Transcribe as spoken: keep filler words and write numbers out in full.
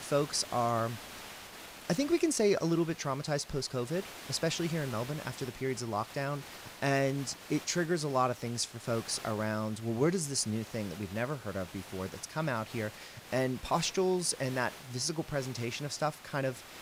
folks are, I think we can say, a little bit traumatized post-COVID, especially here in Melbourne after the periods of lockdown. And it triggers a lot of things for folks around, well, where does this new thing that we've never heard of before that's come out here? And Postules and that physical presentation of stuff kind of